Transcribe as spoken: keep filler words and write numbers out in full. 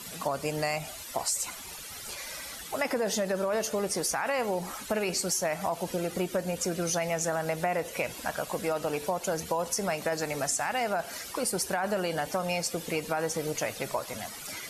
godine poslije. U nekadašnjoj Dobrovoljačkoj ulici u Sarajevu prvi su se okupili pripadnici udruženja Zelene beretke, a kako bi odali počast borcima i građanima Sarajeva koji su stradali na tom mjestu prije dvadeset četiri godine.